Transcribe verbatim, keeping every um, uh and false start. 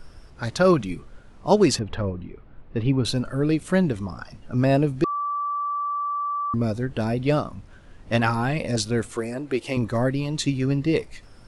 I told you, always have told you, that he was an early friend of mine, a man of business. Your mother died young, and I, as their friend, became guardian to you and Dick.